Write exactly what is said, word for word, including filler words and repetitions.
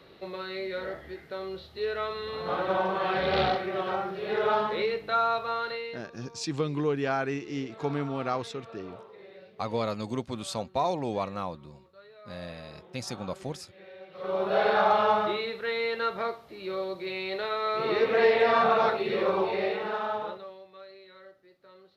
É, se vangloriar e, e comemorar o sorteio. Agora, no grupo do São Paulo, Arnaldo, é, tem segunda força?